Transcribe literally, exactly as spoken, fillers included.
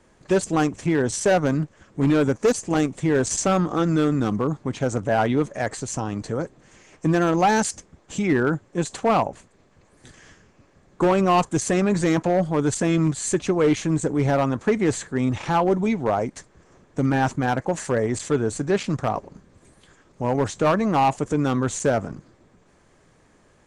This length here is seven. We know that this length here is some unknown number, which has a value of x assigned to it. And then our last here is twelve. Going off the same example or the same situations that we had on the previous screen, how would we write the mathematical phrase for this addition problem? Well, we're starting off with the number seven.